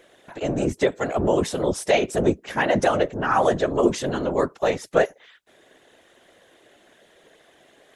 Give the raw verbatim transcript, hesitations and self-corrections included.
in these different emotional states, and we kind of don't acknowledge emotion in the workplace, but